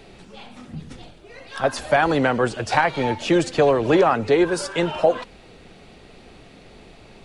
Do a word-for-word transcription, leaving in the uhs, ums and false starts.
That's family members attacking accused killer Leon Davis in Polk.